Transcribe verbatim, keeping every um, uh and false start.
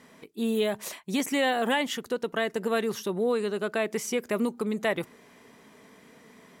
И если раньше кто-то про это говорил, что ой, это какая-то секта, много комментариев.